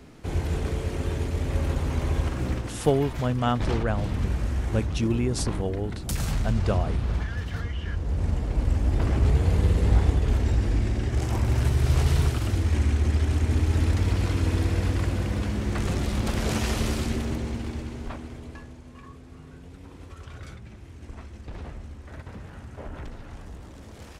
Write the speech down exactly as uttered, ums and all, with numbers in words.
Fold my mantle round me, like Julius of old, and die.